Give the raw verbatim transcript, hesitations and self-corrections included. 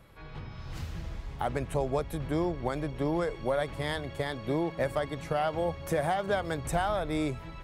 I've been told what to do, when to do it, what I can and can't do, if I could travel. To have that mentality